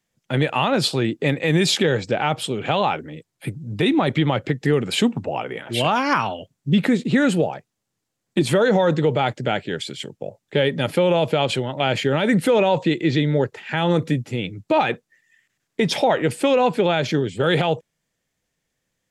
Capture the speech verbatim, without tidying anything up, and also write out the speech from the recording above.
I mean, honestly, and, and this scares the absolute hell out of me. They might be my pick to go to the Super Bowl out of the N F C. Wow. Because here's why. It's very hard to go back-to-back years to the Super Bowl. Okay. Now, Philadelphia obviously went last year, and I think Philadelphia is a more talented team, but it's hard. You know, Philadelphia last year was very healthy.